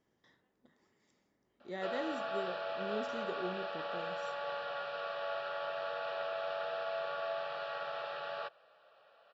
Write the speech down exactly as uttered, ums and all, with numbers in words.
Yeah, that is the mostly the only purpose.